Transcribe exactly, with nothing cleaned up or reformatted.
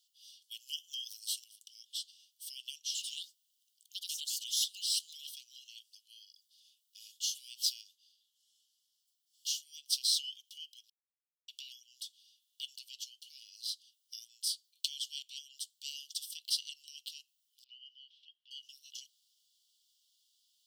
and not more than Silverberg's financially stuffing money up the wall and trying to trying to sort a problem beyond individual players and goes way beyond being able to fix it in like a normal football manager.